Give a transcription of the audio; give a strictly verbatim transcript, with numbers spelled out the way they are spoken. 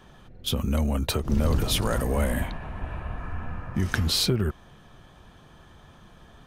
so no one took notice right away. You considered